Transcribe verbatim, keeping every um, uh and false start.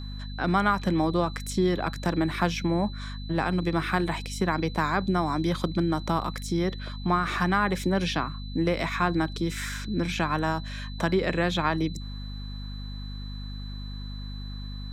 ما نعطي الموضوع كتير أكتر من حجمه، لأنه بمحل رح يصير عم بيتعبنا وعم بياخد منا طاقة كتير، وما حنعرف نرجع نلاقي حالنا كيف نرجع على طريق الرجعة اللي